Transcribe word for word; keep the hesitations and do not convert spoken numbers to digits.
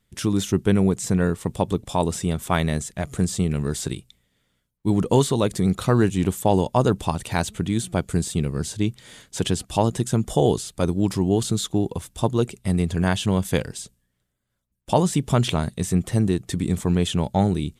Julius Rabinowitz Center for Public Policy and Finance at Princeton University. We would also like to encourage you to follow other podcasts produced by Princeton University, such as Politics and Polls by the Woodrow Wilson School of Public and International Affairs. Policy Punchline is intended to be informational only